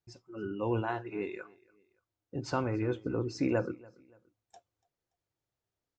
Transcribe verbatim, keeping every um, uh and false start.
is on a lowland area, in some areas below the sea level.